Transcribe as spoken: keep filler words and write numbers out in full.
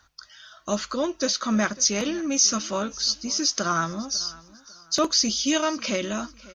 Aufgrund des kommerziellen Misserfolgs dieses Dramas zog sich Hiram Keller